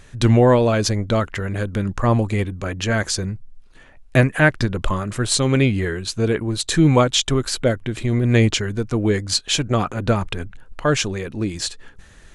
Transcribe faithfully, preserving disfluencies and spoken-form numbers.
demoralizing doctrine had been promulgated by Jackson and acted upon for so many years that it was too much to expect of human nature that the Whigs should not adopt it, partially at least,